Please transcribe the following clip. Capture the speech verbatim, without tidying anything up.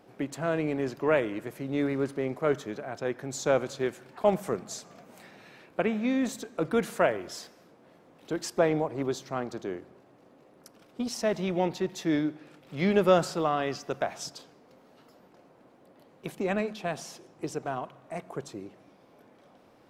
be turning in his grave if he knew he was being quoted at a Conservative conference. But he used a good phrase to explain what he was trying to do. He said he wanted to universalize the best. If the N H S is about equity,